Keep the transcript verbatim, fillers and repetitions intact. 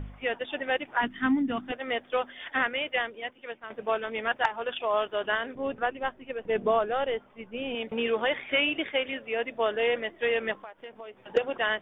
پیاده شدیم ولی از همون داخل مترو همه جمعیتی که به سمت بالا میومد در حال شعار دادن بود، ولی وقتی که به بالا رسیدیم نیروهای خیلی خیلی زیادی بالای مترو مفتح وایساده بودن.